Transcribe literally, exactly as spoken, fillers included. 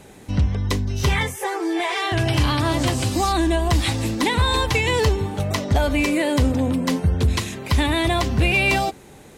Yes, I'm married. I just wanna love you, love you.